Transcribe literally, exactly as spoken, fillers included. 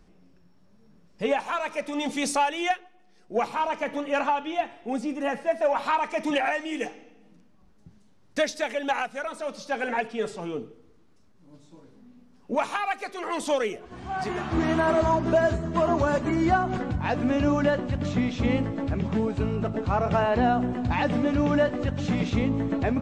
هي حركة انفصالية وحركة إرهابية، ونزيد لها ثلاثة وحركة عاملة تشتغل مع فرنسا وتشتغل مع الكيان الصهيوني، وحركة عنصرية. من الرباس بروادية عزم ولاد تقشيشين، أمكوز ندق قرغالة عزم ولاد تقشيشين.